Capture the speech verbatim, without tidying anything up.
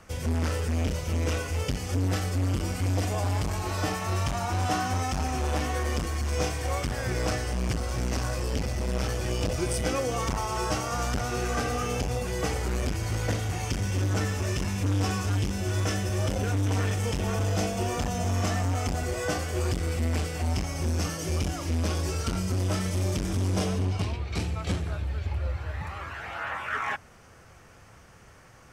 It's been a while.